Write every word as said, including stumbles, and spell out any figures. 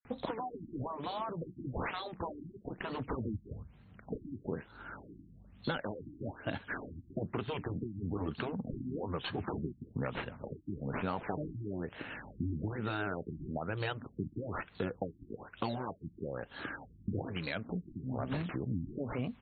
Qual é o valor da produção para cada produto? Não, o produto bruto, o nosso produto comercial, comercial foi igual aproximadamente o custo ao alimento, o alimento,